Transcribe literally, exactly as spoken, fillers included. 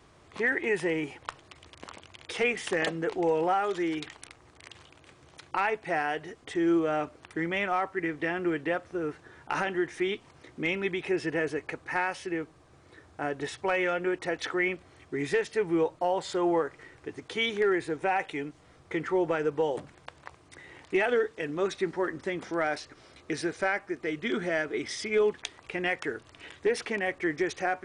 Here is a case then that will allow the iPad to uh, remain operative down to a depth of one hundred feet, mainly because it has a capacitive uh, display onto a touchscreen. Resistive will also work, but the key here is a vacuum controlled by the bulb. The other and most important thing for us is the fact that they do have a sealed connector. This connector just happens